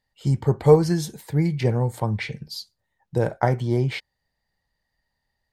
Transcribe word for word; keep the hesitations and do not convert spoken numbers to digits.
He proposes three general functions: the ideation,